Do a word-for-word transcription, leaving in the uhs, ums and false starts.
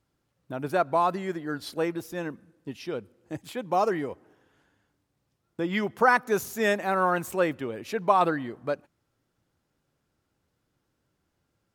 Now, does that bother you that you're enslaved to sin? It should. It should bother you. That you practice sin and are enslaved to it. It should bother you. But